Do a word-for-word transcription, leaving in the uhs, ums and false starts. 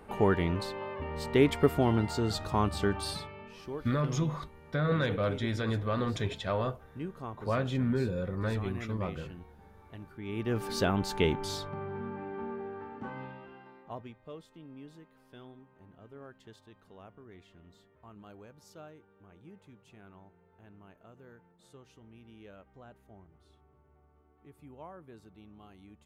recordings, stage performances, concerts, short Na brzuch, tę najbardziej zaniedbaną część ciała, kładzie Müller największą wagę. And creative soundscapes. I'll be posting music, film, and other artistic collaborations on my website, my YouTube channel, and my other social media platforms. If you are visiting my YouTube